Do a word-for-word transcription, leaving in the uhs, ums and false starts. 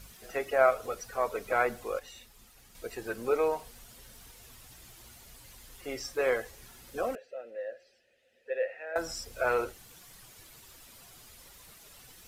and take out what's called a guide bush, which is a little piece there. Notice on this that it has a